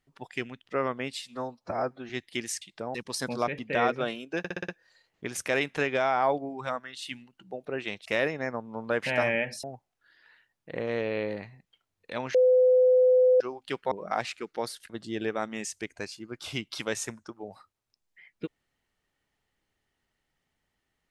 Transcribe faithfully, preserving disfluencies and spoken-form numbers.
porque muito provavelmente não tá do jeito que eles estão, cem por cento lapidado ainda. Eles querem entregar algo realmente muito bom pra gente. Querem, né? Não, não deve estar é. bom. É, é um jogo que eu posso, acho que eu posso de elevar minha expectativa, que, que vai ser muito bom.